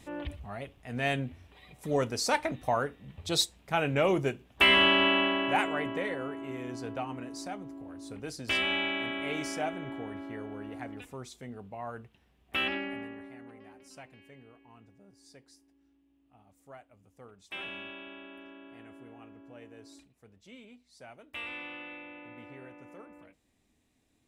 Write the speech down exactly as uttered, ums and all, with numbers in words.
All right, and then for the second part, just kind of know that that right there is a dominant seventh chord. So this is an A seven chord here where you have your first finger barred and then you're hammering that second finger onto the sixth uh, fret of the third string. And if we wanted to play this for the G seven, it'd be here at the third fret.